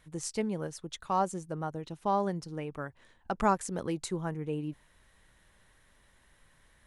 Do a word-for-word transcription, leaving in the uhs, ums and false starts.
The stimulus which causes the mother to fall into labor, approximately two hundred eighty